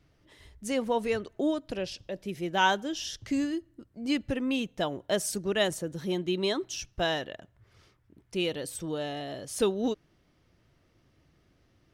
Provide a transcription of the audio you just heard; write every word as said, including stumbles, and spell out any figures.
desenvolvendo outras atividades que lhe permitam a segurança de rendimentos para ter a sua saúde